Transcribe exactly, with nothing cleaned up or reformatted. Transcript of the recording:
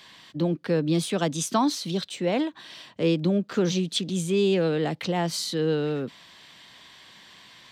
Donc, euh, bien sûr, à distance, virtuelle. Et donc, euh, j'ai utilisé euh, la classe... Euh,